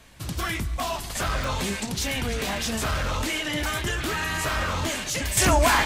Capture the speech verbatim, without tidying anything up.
Three, four, turtle. You can chain reaction. Turtle. Living underground. Turtle.